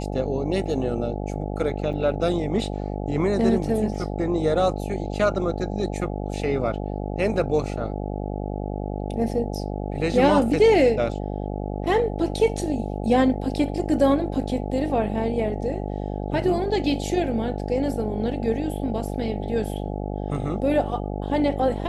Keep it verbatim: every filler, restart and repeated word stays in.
İşte o ne deniyor ona? Çubuk krakerlerden yemiş. Yemin ederim Evet bütün evet. çöplerini yere atıyor. İki adım ötede de çöp şeyi var. Hem de boş ha. Evet. Plajı Ya bir de mahvetmişler. hem paket yani paketli gıdanın paketleri var her yerde. Hı Hadi hı. onu da geçiyorum artık en azından onları görüyorsun, basmayabiliyorsun. Hı hı. Böyle a- hani a-